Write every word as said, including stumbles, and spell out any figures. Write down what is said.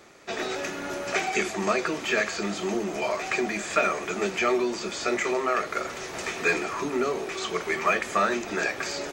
If Michael Jackson's moonwalk can be found in the jungles of Central America, then who knows what we might find next?